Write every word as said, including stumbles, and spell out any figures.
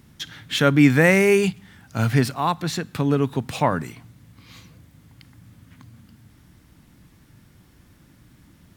shall be they of his opposite political party.